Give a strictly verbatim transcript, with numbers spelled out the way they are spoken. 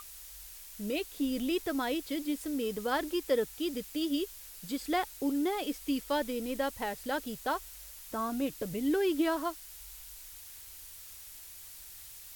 में खीरली तिमाही च जिस मेदवार गी तरक्की दित्ती ही, जिसलै उ'न्नै इस्तीफा देने दा फैसला कीता तां में टबिल्ल होई गेआ हा।